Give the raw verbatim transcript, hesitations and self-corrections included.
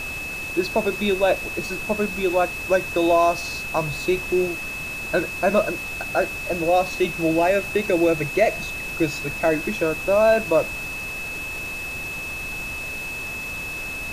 This probably be like this is probably be like like the last um sequel, and and and, and the last sequel I think I will ever get because the Carrie Fisher died, but.